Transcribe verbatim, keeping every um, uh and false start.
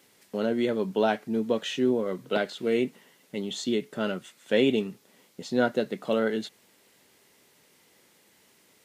whenever you have a black nubuck shoe or a black suede and you see it kind of fading, it's not that the color is